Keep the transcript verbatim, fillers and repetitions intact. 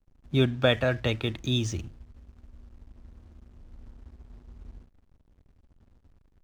You'd better take it easy.